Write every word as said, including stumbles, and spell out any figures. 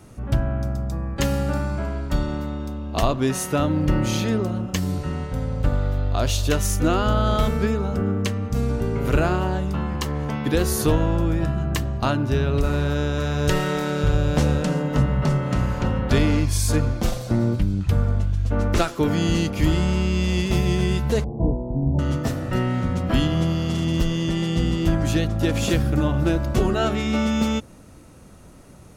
Abys tam žila a šťastná byla v ráji, kde jsou jen andělé. Ty jsi takový kvítek, vím, že tě všechno hned unaví.